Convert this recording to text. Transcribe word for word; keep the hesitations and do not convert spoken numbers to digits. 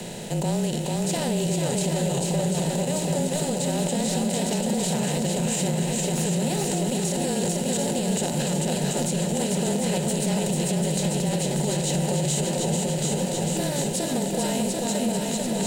阳光里，家里有钱的老公不用工作，只要专心在家顾小孩的女生，怎么样都比这个中年转行转好进未婚才即将顶尖的成家人过得成功的生活。那这么乖，这么这么